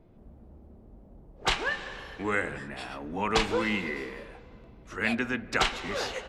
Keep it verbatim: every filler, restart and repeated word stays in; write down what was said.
Well now, what have we here? Friend of the Duchess?